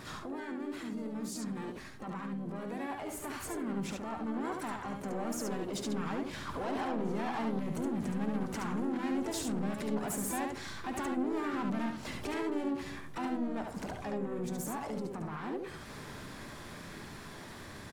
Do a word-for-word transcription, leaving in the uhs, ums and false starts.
ومنح للمجتمع. طبعا المبادرة استحسنها نشطاء مواقع التواصل الاجتماعي والأولياء الذين تمنوا تعميمها لتشمل باقي المؤسسات التعليمية عبر كامل القطر الجزائري طبعا.